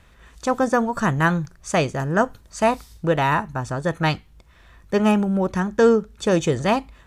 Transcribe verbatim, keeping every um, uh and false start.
Trong cơn dông có khả năng xảy ra lốc, sét, mưa đá và gió giật mạnh. Từ ngày mùng một tháng tư, trời chuyển rét,